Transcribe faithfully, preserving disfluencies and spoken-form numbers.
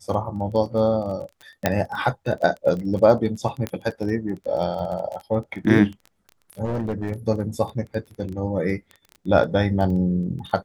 بصراحة الموضوع ده يعني حتى أ اللي بقى بينصحني في الحتّة دي بيبقى أخويا إمم. الكبير، هو اللي بيفضل ينصحني في حتّة اللي هو إيه، لأ دايمًا حتّى